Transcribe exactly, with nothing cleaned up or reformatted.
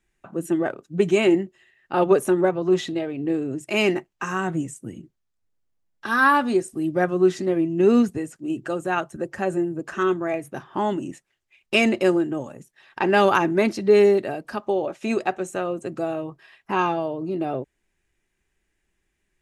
with some re- begin uh, with some revolutionary news. And obviously, obviously, revolutionary news this week goes out to the cousins, the comrades, the homies in Illinois. I know I mentioned it a couple, a few episodes ago, how, you know,